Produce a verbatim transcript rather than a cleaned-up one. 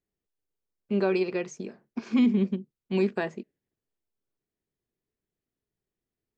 Gabriel García. Muy fácil.